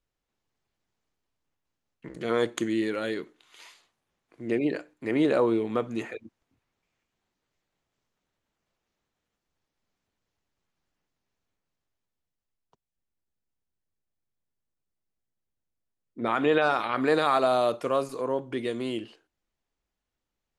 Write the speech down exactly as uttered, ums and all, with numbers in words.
جمال كبير، ايوه. جميل جميل قوي ومبني حلو. عاملينها عاملينها على طراز اوروبي جميل.